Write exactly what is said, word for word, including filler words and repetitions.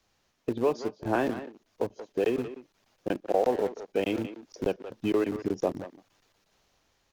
It was a time of day when all of Spain slept during the summer.